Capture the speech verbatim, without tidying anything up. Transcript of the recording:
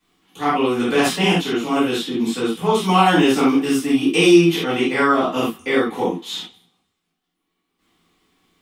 probably the best answers. One of his students says, postmodernism is the age or the era of air quotes.